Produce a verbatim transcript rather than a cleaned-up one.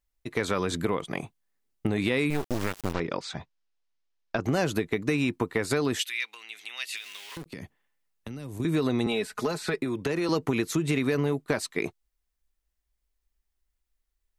и казалась грозной. Но я ее ужасно боялся. Однажды, когда ей показалось, что я был невнимателен на уроке, она вывела меня из класса и ударила по лицу деревянной указкой.